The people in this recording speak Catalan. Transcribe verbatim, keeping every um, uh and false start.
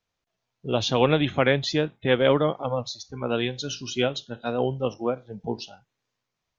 La segona diferència té a veure amb el sistema d'aliances socials que cada un dels governs impulsa.